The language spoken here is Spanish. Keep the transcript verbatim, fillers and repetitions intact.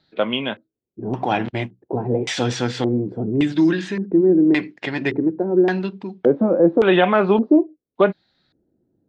Vitamina. No, ¿cuál me cuál eso? Esos son son mis dulces, ¿qué me me qué me de qué me estás hablando tú? ¿Eso eso le llamas dulce? ¿Cuán